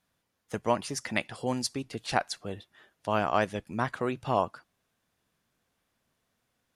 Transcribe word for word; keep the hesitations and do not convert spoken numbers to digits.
The branches connect Hornsby to Chatswood via either Macquarie Park.